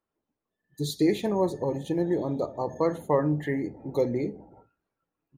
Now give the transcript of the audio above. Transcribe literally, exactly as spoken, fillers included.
The station was originally on the Upper Ferntree Gully.